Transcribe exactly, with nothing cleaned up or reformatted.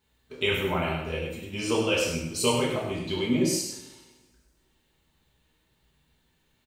Everyone out there, if this is a lesson, the software company is doing this,